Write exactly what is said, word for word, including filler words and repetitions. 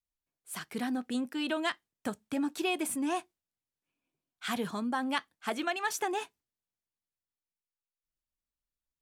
桜のピンク色がとっても綺麗ですね。春本番が始まりましたね。